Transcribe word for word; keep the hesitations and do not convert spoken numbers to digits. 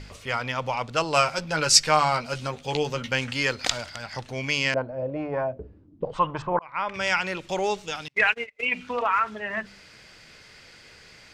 يعني ابو عبد الله عندنا الاسكان، عندنا القروض البنكيه الحكوميه الاليه، تقصد بصوره عامه يعني القروض يعني يعني اي بصوره عامه